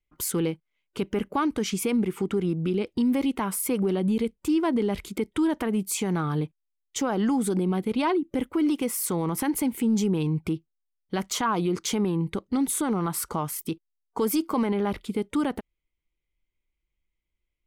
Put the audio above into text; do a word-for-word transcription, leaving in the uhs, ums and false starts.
capsule, che per quanto ci sembri futuribile, in verità segue la direttiva dell'architettura tradizionale, cioè l'uso dei materiali per quelli che sono, senza infingimenti. L'acciaio e il cemento non sono nascosti, così come nell'architettura tradizionale.